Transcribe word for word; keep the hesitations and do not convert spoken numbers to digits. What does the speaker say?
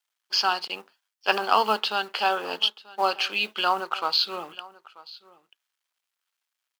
exciting than an overturned carriage or a tree blown across the road.